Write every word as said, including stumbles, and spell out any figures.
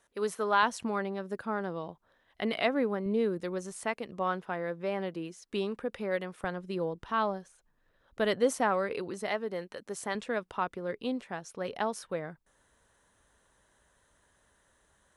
It was the last morning of the carnival, and everyone knew there was a second bonfire of vanities being prepared in front of the old palace. But at this hour it was evident that the center of popular interest lay elsewhere.